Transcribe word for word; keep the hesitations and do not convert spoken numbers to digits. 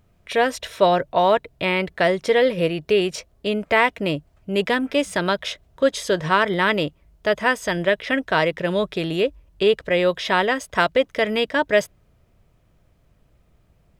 trust for art and cultural heritage intact ने, निगम के समक्ष, कुछ सुधार लाने, तथा संरक्षण कार्यक्रमों के लिए, एक प्रयोगशाला स्थापित करने का प्रस्ताव